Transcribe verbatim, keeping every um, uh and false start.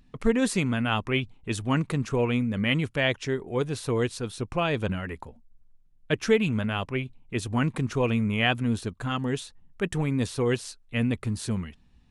A producing monopoly is one controlling the manufacture or the source of supply of an article. A trading monopoly is one controlling the avenues of commerce between the source and the consumer.